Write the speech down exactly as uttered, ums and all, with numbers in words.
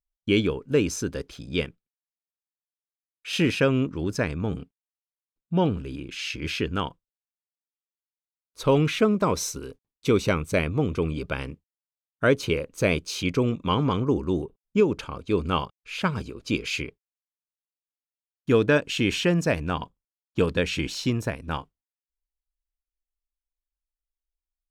也有类似的体验。世生如在梦，梦里时是闹。从生到死，就像在梦中一般，而且在其中忙忙碌碌，又吵又闹，煞有介事。有的是身在闹，有的是心在闹。